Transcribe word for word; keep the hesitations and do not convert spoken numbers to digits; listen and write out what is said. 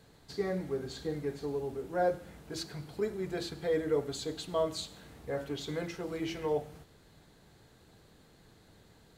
skin, where the skin gets a little bit red. This completely dissipated over six months after some intralesional